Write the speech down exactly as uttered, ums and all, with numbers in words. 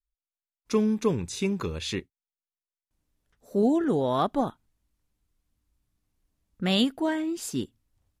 中重轻格式。胡萝卜，没关系。